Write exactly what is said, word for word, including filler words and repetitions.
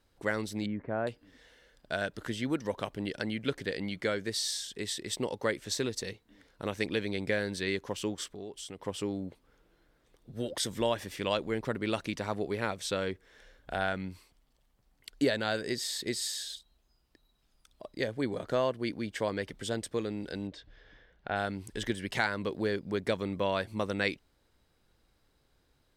grounds in the U K, uh, because you would rock up and, you, and you'd look at it and you go, this is it's not a great facility. And I think living in Guernsey across all sports and across all walks of life, if you like, we're incredibly lucky to have what we have. So, um, yeah, no, it's it's yeah, we work hard. We we try and make it presentable and and um, as good as we can, but we're we're governed by Mother Nature.